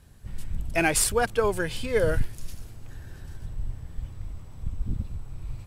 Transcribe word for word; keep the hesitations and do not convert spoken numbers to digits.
and I swept over here,